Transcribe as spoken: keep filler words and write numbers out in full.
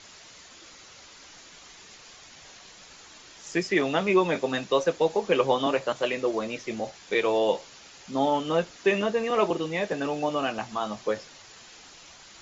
Sí, sí, un amigo me comentó hace poco que los Honor están saliendo buenísimos, pero no, no, he, no he tenido la oportunidad de tener un Honor en las manos, pues.